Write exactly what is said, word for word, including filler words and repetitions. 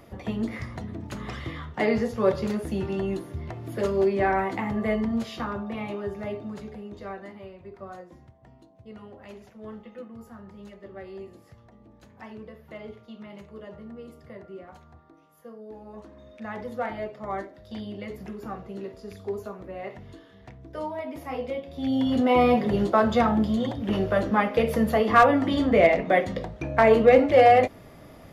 Thing. I was just watching a series. So yeah, and then sham mein I was like, मुझे कहीं जाना है because you know I just wanted to do something. Otherwise, I would have felt कि मैंने पूरा दिन waste कर दिया. So that is why I thought कि let's do something. Let's just go somewhere. So I decided कि मैं Green Park जाऊँगी. Green Park Market, since I haven't been there, but I went there.